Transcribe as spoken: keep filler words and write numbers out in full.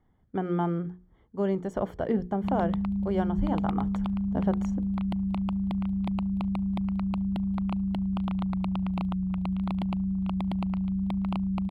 Men man går inte så ofta utanför och gör något helt annat. Därför att